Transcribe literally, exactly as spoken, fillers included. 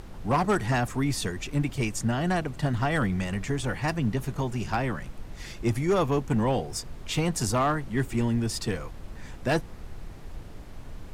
Robert Half research indicates nine out of ten hiring managers are having difficulty hiring. If you have open roles, chances are you're feeling this too. That